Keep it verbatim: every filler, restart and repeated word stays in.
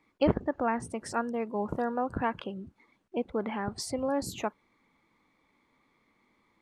If the plastics undergo thermal cracking, it would have similar structure.